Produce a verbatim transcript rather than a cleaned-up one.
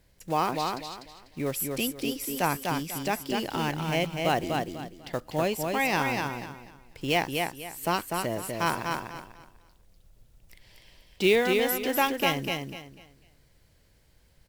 Wash, Wash your stinky, socky, stucky on head buddy, buddy. Turquoise, Turquoise crayon. crayon. P S. Sock, Sock says, says hi. hi. Dear, Dear Mister Duncan, Duncan